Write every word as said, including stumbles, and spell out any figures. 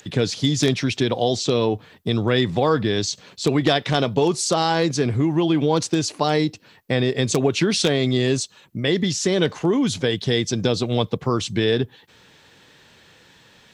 because he's interested also in Rey Vargas. So we got kind of both sides and who really wants this fight. And, it, and so what you're saying is maybe Santa Cruz vacates and doesn't want the purse bid.